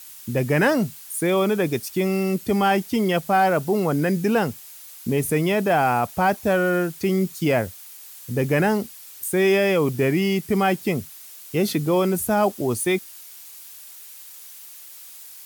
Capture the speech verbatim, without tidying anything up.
Daga nan sai wani daga cikin tumakin ya fara bin wannan dilan mai sanye da fatar tinkiyar. Daga nan sai ya yaudari tumakin, ya shiga wani saƙo sai